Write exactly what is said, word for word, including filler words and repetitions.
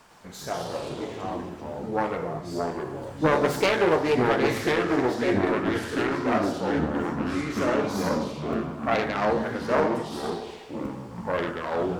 himself become one of us. Well, the scandal of the incarnation is the gospel. Jesus, by now an adult, by now